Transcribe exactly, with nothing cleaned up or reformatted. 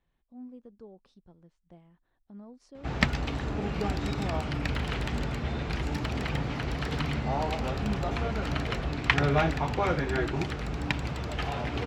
Only the doorkeeper lived there, and also... 아, 라인 바꿔야 되냐, 이거?